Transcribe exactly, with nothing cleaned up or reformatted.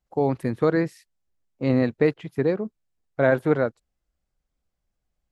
con sensores en el pecho y cerebro para ver su reacción.